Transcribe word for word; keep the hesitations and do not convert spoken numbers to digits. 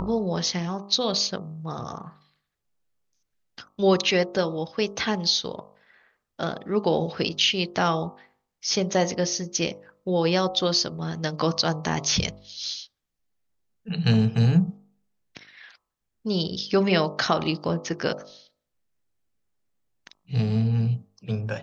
问我想要做什么，我觉得我会探索。呃，如果我回去到现在这个世界，我要做什么能够赚大钱？嗯哼。你有没有考虑过这个？嗯，明白。